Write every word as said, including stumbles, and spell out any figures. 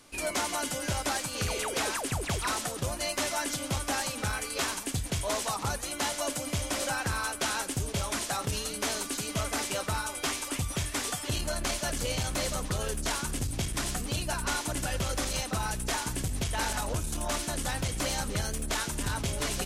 그 맘만 둘러봐 이 area. 아무도 내게 관심 없다 이 말이야. 오버하지 말고 분수를 알아가. 두려움 따위는 집어삼켜봐. 이건 내가 체험해본 글자. 네가 아무리 발버둥해봤자 따라올 수 없는 삶의 체험 현장. 아무에게